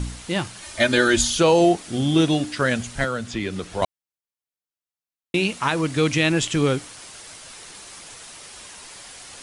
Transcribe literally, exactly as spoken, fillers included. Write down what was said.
Yeah. And there is so little transparency in the process. I would go, Janice, to a